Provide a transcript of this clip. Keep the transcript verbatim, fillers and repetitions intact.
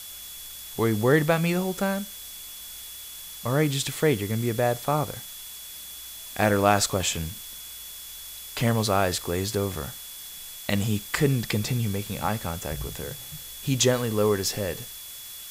Were you worried about me the whole time? Or are you just afraid you're going to be a bad father? At her last question, Caramel's eyes glazed over, and he couldn't continue making eye contact with her. He gently lowered his head